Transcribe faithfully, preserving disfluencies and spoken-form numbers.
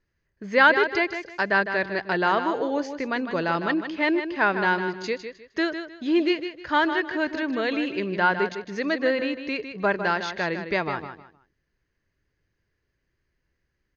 زیادٕ ٹیکس ادا کرنہٕ علاوٕ اوس تِمن غۄلامن کھٮ۪ن کھٮ۪وناونٕچہِ تہٕ یِہنٛدِ خانٛدرٕ خٲطرٕ مٲلی اِمدادٕچ ذِمہٕ دٲری تہِ برداشت کرٕنۍ پٮ۪وان۔